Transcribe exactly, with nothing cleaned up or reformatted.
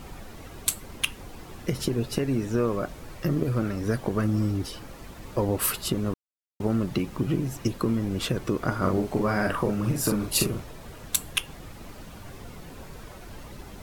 Ekiro ky'eizooba embeho neeza kuba nyingi obufu kino bw'omu degrees ikumi n'ishatu ahabwokuba hariho omwezi omu kiro.